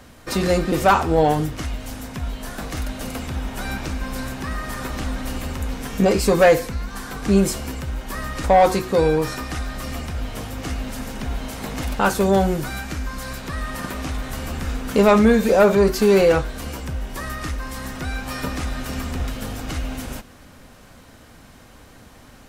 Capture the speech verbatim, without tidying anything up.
Do you think with that one makes your red beans particles? That's wrong. If I move it over to here,